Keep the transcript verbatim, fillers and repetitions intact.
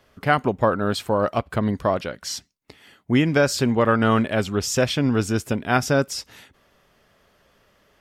capital partners for our upcoming projects. We invest in what are known as recession-resistant assets.